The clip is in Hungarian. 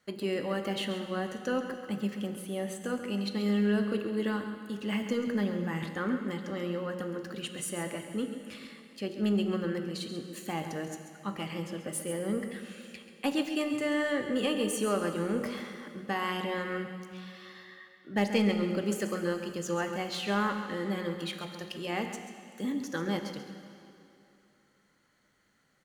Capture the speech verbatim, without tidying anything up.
Hogy ö, oltáson voltatok. Egyébként sziasztok! Én is nagyon örülök, hogy újra itt lehetünk. Nagyon vártam, mert olyan jó voltam múltkor is beszélgetni. Úgyhogy mindig mondom neki is, hogy feltölt, akárhányszor beszélünk. Egyébként ö, mi egész jól vagyunk, bár, ö, bár tényleg, amikor visszagondolok így az oltásra, ö, nálunk is kaptak ilyet, de nem tudom, lehet, hogy